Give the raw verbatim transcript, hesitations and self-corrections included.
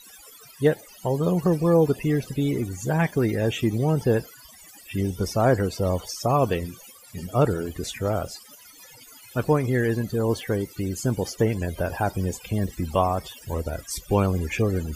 Yet, although her world appears to be exactly as she'd want it, she is beside herself, sobbing in utter distress. My point here isn't to illustrate the simple statement that happiness can't be bought, or that spoiling your children is